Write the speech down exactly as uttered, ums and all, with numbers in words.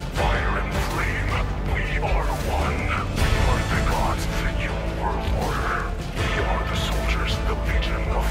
Fire and flame, we are one. We are the gods, you were order. We are the soldiers, the legion of